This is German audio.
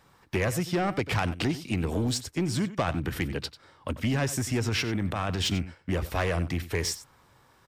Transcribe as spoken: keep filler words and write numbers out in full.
der sich ja bekanntlich in Rust in Südbaden befindet. Und wie heißt es hier so schön im Badischen? Wir feiern die Fest.